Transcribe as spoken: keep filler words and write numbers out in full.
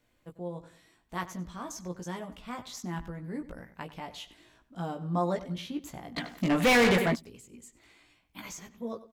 Like, well, that's impossible because I don't catch snapper and grouper. I catch uh, mullet and sheep's head, you know, very different species. And I said, well,